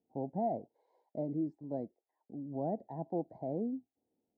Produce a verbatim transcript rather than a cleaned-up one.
Pay. And he's like, what? Apple Pay?